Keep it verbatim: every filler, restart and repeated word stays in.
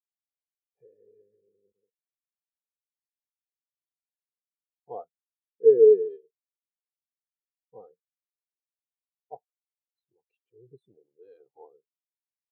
へえ。はい。ええええ。はい。あ、貴重ですもんね。はい。